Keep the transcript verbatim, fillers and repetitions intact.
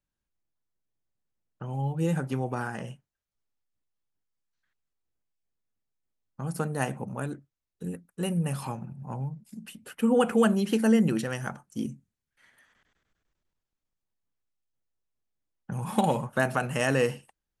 อ๋อพี่เล่นพับจีโมบายอ๋อส่วนใหญ่ผมก็เล่นในคอมอ๋อพี่ทุกวันทุกวันนี้พี่ก็เล่นอยู่ใช่ไหมครับพับจีโอ้โหแฟนฟันแท้เลย